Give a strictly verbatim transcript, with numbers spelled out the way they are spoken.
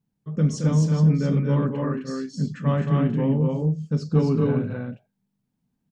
themselves in their laboratories and try to evolve as go ahead.